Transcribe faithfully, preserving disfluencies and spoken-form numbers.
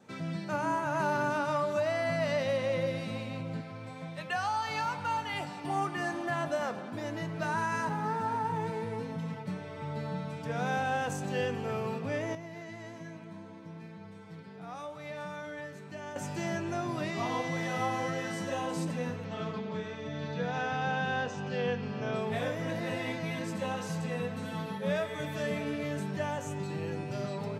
Dust in the wind. All we are is dust in the wind. All we are is dust in the wind. Dust in the wind. Everything is dust in the wind. Everything is dust in the wind.